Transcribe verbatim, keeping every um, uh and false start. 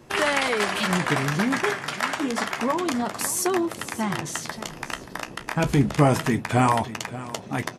Can you believe it? He is growing up so fast. Happy birthday, pal. I